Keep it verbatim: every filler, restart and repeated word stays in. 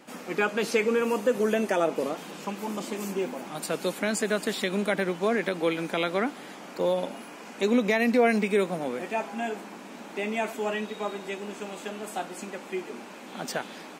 এটা আপনি সেগুনের মধ্যে গোল্ডেন কালার করা, সম্পূর্ণ সেগুন দিয়ে করা। আচ্ছা, তো फ्रेंड्स এটা হচ্ছে সেগুন কাঠের উপর এটা গোল্ডেন কালার করা। তো এগুলো গ্যারান্টি ওয়ারেন্টি কি রকম হবে? এটা আপনার টেন ইয়ার্স ওয়ারেন্টি পাবেন, যে কোনো সমস্যা আমরা সার্ভিসিংটা ফ্রি দেব। আচ্ছা,